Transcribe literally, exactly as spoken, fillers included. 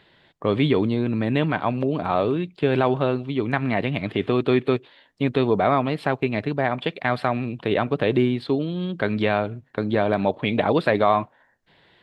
Rồi ví dụ như mà nếu mà ông muốn ở chơi lâu hơn, ví dụ năm ngày chẳng hạn, thì tôi tôi tôi nhưng tôi vừa bảo ông ấy, sau khi ngày thứ ba ông check out xong thì ông có thể đi xuống Cần Giờ. Cần Giờ là một huyện đảo của Sài Gòn.